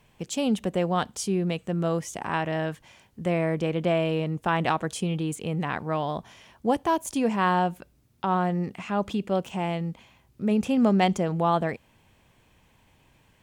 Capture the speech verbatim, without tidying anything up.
a change, but they want to make the most out of their day-to-day and find opportunities in that role. What thoughts do you have on how people can maintain momentum while they're